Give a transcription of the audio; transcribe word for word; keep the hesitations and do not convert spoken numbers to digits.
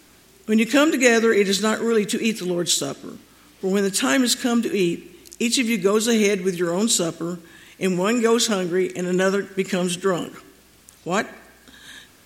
When you come together, it is not really to eat the Lord's Supper. For when the time has come to eat, each of you goes ahead with your own supper, and one goes hungry and another becomes drunk. What?